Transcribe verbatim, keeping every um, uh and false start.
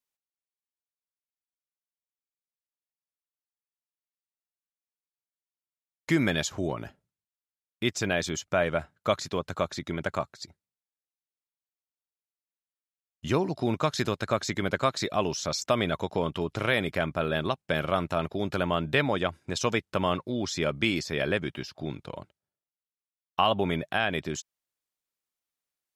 Kymmenes huone. Itsenäisyyspäivä kaksituhattakaksikymmentäkaksi. Joulukuun kaksituhattakaksikymmentäkaksi alussa Stamina kokoontuu treenikämpälleen Lappeenrantaan kuuntelemaan demoja ja sovittamaan uusia biisejä levytyskuntoon. Albumin äänitys